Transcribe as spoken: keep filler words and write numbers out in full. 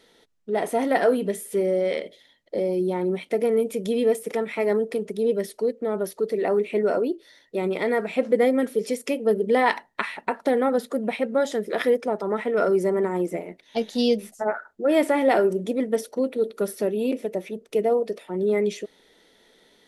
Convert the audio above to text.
لا سهلة قوي، بس آه، آه، يعني محتاجة ان انت تجيبي بس كام حاجة. ممكن تجيبي بسكوت، نوع بسكوت الاول حلو قوي. يعني انا بحب دايما في التشيز كيك بجيب لها أح اكتر نوع بسكوت بحبه، عشان في الاخر يطلع طعمها حلو قوي زي ما انا عايزة يعني. اكيد. ف... وهي سهلة قوي، بتجيبي البسكوت وتكسريه فتافيت كده وتطحنيه يعني شوية.